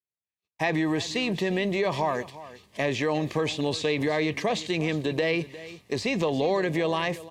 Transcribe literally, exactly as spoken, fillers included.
Have you received Him into your heart as your own personal Savior? Are you trusting Him today? Is He the Lord of your life?